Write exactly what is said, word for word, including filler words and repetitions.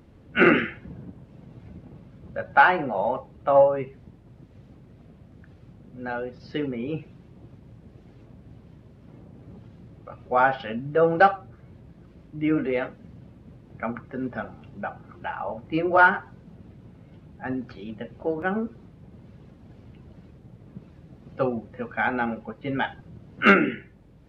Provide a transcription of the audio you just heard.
đã tái ngộ tôi nơi xứ Mỹ, và qua sự đôn đốc điêu luyện trong tinh thần độc đạo tiến hóa, anh chị đã cố gắng tu theo khả năng của chính mình.